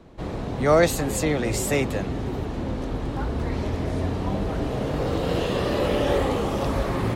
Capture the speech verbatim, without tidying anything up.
Yours sincerely, Satan.